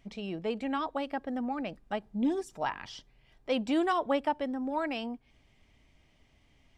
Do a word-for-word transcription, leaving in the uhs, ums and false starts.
to you. They do not wake up in the morning. Like, newsflash. They do not wake up in the morning